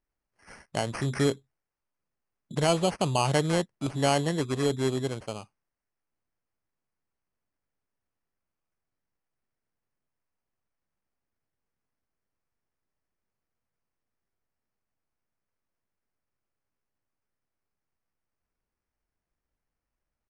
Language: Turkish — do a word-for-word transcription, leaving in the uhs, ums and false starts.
Yani çünkü biraz da aslında mahremiyet ihlaline de giriyor diyebilirim sana.